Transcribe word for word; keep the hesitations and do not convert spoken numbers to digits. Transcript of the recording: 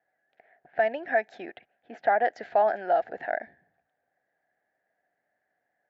Finding her cute, he started to fall in love with her.